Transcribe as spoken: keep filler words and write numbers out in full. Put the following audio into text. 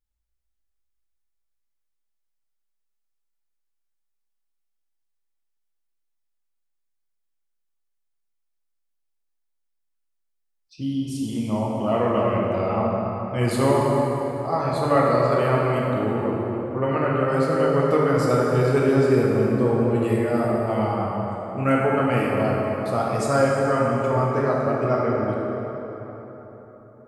Sí, sí, no, claro, la verdad. Eso, ah, eso la verdad sería muy duro. Por lo menos yo a veces me he puesto a pensar qué sería si de pronto uno llega a una época medieval. O sea, esa época mucho antes atrás de la revolución.